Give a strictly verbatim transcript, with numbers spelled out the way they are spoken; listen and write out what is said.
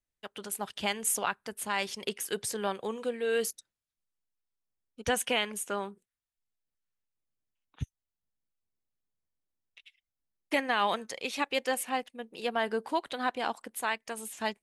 Ob du das noch kennst, so Aktezeichen X Y ungelöst. Das kennst du. Genau, und ich habe ihr das halt mit ihr mal geguckt und habe ihr auch gezeigt, dass es halt